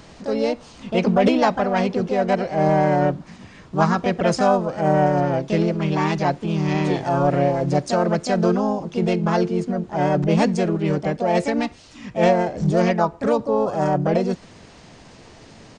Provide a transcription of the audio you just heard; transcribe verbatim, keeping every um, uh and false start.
तो ये एक बड़ी लापरवाही, क्योंकि अगर वहाँ पे प्रसव के लिए महिलाएं जाती हैं और जच्चा और बच्चा दोनों की देखभाल की इसमें बेहद जरूरी होता है। तो ऐसे में जो है डॉक्टरों को बड़े जो